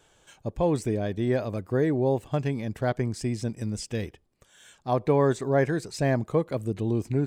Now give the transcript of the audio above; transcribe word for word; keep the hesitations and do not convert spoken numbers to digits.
oppose the idea of a gray wolf hunting and trapping season in the state. Outdoors writers Sam Cook of the Duluth News